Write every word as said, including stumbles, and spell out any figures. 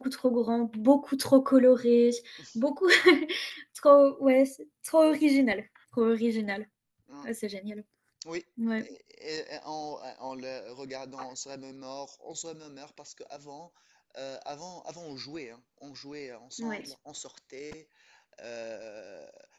beaucoup trop grand, beaucoup trop coloré, beaucoup trop ouais, c'est trop original, trop original. Mmh. Ouais, c'est génial. Oui, Ouais. et, et en, en le regardant, on se remémore, on se remémore parce qu'avant, euh, avant, avant on jouait, hein. On jouait ensemble, Ouais. on sortait. euh,